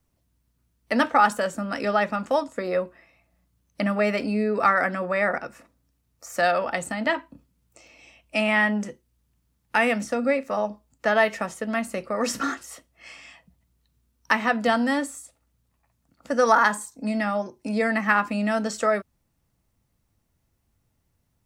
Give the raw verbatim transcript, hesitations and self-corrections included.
in the process and let your life unfold for you in a way that you are unaware of. So I signed up. And I am so grateful that I trusted my sacral response. I have done this for the last, you know, year and a half, and you know the story.